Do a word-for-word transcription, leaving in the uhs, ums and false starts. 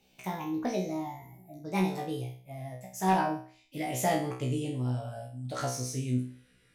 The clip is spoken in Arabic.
يعني كل البلدان الغربية سارعوا إلى إرسال منقذين ومتخصصين